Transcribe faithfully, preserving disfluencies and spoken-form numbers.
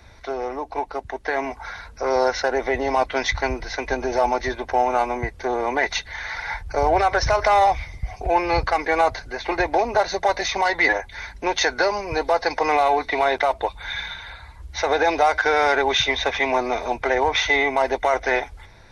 lucru că putem uh, să revenim atunci când suntem dezamăgiți după un anumit uh, meci. Uh, una peste alta, un campionat destul de bun, dar se poate și mai bine. Nu cedăm, ne batem până la ultima etapă. Să vedem dacă reușim să fim în, în play-off și mai departe